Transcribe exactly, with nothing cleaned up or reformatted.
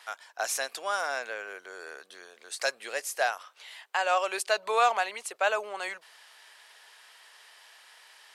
À Saint-Ouen, hein, le, le, le, le stade du Red Star. Alors, le stade Bauer, à la limite, c'est pas là où on a eu le...